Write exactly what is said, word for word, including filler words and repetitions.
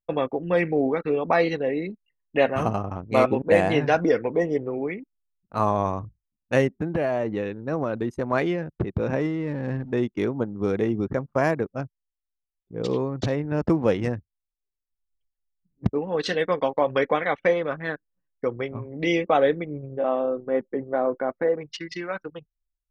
xong mà cũng mây mù các thứ nó bay trên đấy, đẹp lắm. Ờ, nghe Mà một cũng bên nhìn đã. ra biển, một bên nhìn núi. Ờ, đây tính ra giờ nếu mà đi xe máy á, thì tôi thấy ờ, đi kiểu mình vừa đi vừa khám phá được á, kiểu thấy nó thú vị ha. Đúng rồi, trên đấy còn có còn mấy quán cà phê mà ha, kiểu Ờ, mình đi vào đấy mình ờ, mệt mình vào cà phê mình chill chill các thứ mình